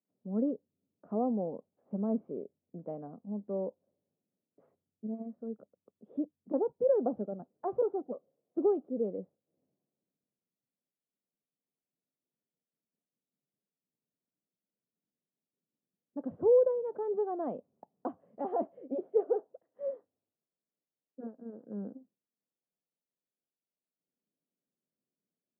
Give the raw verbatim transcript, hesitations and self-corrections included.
森、川も狭いし、みたいな、本当ね、そういうか、ひ、だだっ広い場所がない。あ、そうそうそう。すごい綺麗です。なんか壮大な感じがない。あ、あ一緒。うんうんうん。